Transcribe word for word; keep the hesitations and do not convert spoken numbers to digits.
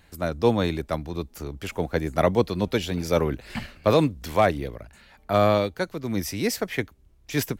не знаю, дома или там будут пешком ходить на работу, но точно не за руль. Потом два евро. А как вы думаете, есть вообще чисто